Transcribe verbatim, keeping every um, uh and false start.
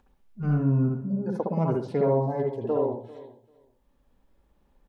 うん、そこまで違わないけど、